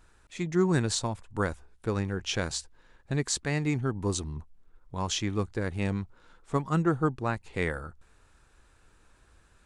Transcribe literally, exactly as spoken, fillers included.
She drew in a soft breath, filling her chest and expanding her bosom, while she looked at him from under her black hair.